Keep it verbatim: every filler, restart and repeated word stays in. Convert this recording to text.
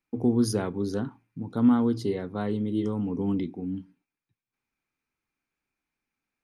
N'okubuzaabuza, mukama we kye yava ayimirira omulundi gumu.